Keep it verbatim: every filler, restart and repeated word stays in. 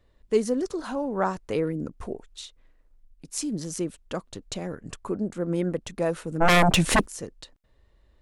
There's a little hole right there in the porch. It seems as if Doctor Tarrant couldn't remember to go for the man to fix it.